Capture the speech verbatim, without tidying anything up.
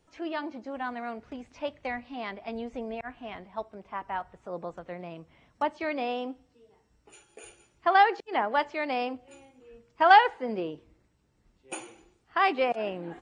too young to do it on their own, please take their hand and using their hand, help them tap out the syllables of their name. What's your name? Gina. Hello, Gina. What's your name? Cindy. Hello, Cindy. James. Hi, James.